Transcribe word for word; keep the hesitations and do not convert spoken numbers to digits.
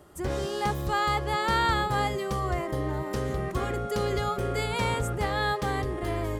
La fada va al lluerna, porto llum des de Manresa.